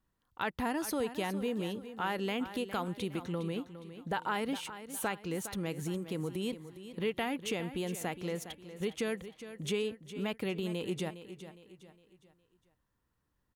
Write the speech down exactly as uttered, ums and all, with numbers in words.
اٹھارہ سو اکیانوے میں آئرلینڈ کے کاؤنٹی وکلو میں دی آئرش سائیکلسٹ میگزین کے مدیر ریٹائرڈ چیمپئن سائیکلسٹ رچرڈ جے میکریڈی نے ایجاد